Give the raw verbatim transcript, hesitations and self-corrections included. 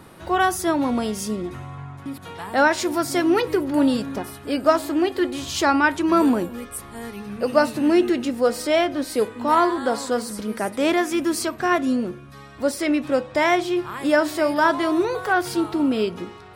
Coração, mamãezinha. Eu acho você muito bonita e gosto muito de te chamar de mamãe. Eu gosto muito de você, do seu colo, das suas brincadeiras e do seu carinho. Você me protege e ao seu lado eu nunca sinto medo.